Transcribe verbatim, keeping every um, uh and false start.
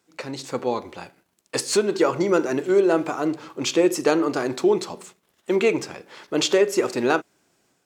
kann nicht verborgen bleiben. Es zündet ja auch niemand eine Öllampe an und stellt sie dann unter einen Tontopf. Im Gegenteil, man stellt sie auf den Lampen